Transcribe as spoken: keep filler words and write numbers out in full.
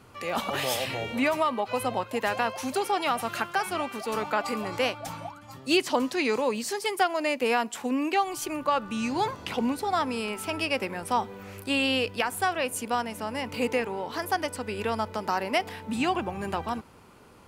어머, 어머, 어머. 미역만 먹고서 버티다가 구조선이 와서 가까스로 구조가 됐는데 이 전투 이후로 이순신 장군에 대한 존경심과 미움, 겸손함이 생기게 되면서 이 야사우르의 집안에서는 대대로 한산대첩이 일어났던 날에는 미역을 먹는다고 합니다.